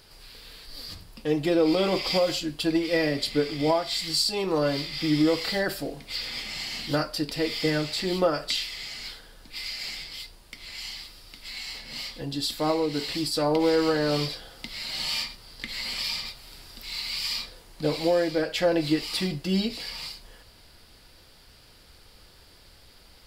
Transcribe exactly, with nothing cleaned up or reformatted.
and get a little closer to the edge, but watch the seam line. Be real careful not to take down too much, and just follow the piece all the way around. Don't worry about trying to get too deep.